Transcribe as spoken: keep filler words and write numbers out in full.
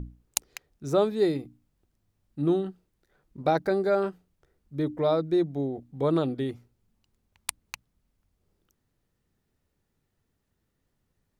Janvier, num, bakanga, bekwlal, bebo, bonande.